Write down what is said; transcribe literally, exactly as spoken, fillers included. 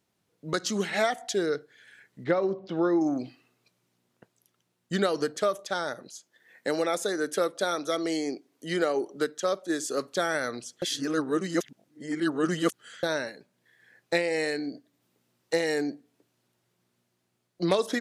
but you have to go through, you know, the tough times. And when I say the tough times, I mean, you know, the toughest of times. And, and most people